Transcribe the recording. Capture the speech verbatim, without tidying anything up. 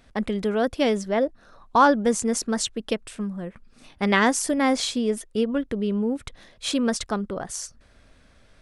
until Dorothea is well, all business must be kept from her, and as soon as she is able to be moved, she must come to us."